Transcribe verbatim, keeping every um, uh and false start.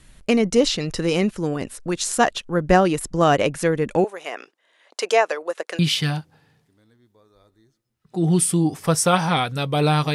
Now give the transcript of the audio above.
In addition to the influence which such rebellious blood exerted over him, together with a con- kuhusu fasaha na balagha